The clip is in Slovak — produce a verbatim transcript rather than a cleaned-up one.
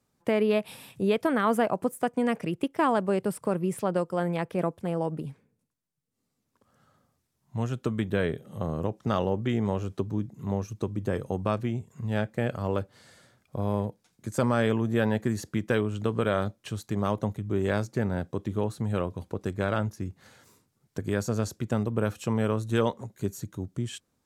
Je to naozaj opodstatnená kritika, alebo je to skôr výsledok len nejakej ropnej lobby? Môže to byť aj ropná lobby, môže to byť, môžu to byť aj obavy nejaké, ale o, keď sa ma aj ľudia niekedy spýtajú, že dobré, čo s tým autom, keď bude jazdené po tých ôsmich rokoch, po tej garancii, tak ja sa zase pýtam, dobré, v čom je rozdiel, keď si kúpiš